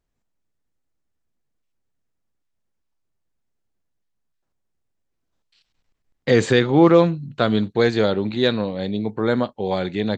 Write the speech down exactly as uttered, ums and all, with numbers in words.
Es seguro, también puedes llevar un guía, no hay ningún problema, o alguien a